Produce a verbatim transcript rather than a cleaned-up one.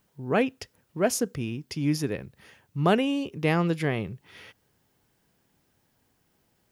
right recipe to use it in. Money down the drain.